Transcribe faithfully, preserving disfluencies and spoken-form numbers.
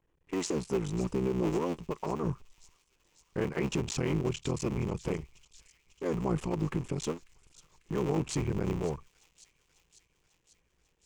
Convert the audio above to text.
He says there's nothing in the world but honor. An ancient saying which doesn't mean a thing. And my father confessor, you won't see him anymore.